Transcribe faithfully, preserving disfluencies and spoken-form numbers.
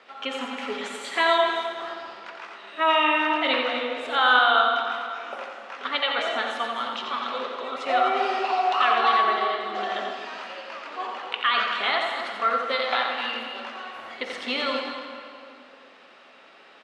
Get something for yourself. Uh, anyways, uh, I never spent so much on lip gloss, y'all. I really never did, but I guess it's worth it. I mean, it's cute.